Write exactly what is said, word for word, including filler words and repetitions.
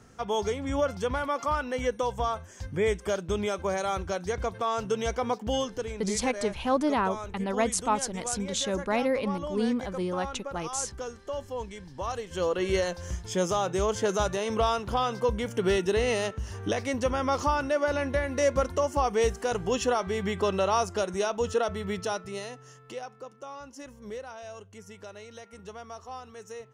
अब हो गई व्यूअर्स, जमैमा खान ने ये तोहफा भेजकर दुनिया को हैरान कर दिया। कप्तान दुनिया का मकबूल तरीन। The detective held it out and the red spots on it seemed to show brighter in the gleam of the electric lights. कल तोहफों की बारिश हो रही है। शहजादे और शहजादियां इमरान खान को गिफ्ट भेज रहे हैं, लेकिन जमैमा खान ने वैलेंटाइन डे पर तोहफा भेजकर बुशरा बीबी को नाराज कर दिया। बुशरा बीबी चाहती हैं कि अब कप्तान सिर्फ मेरा है और किसी का नहीं, लेकिन जमैमा खान में से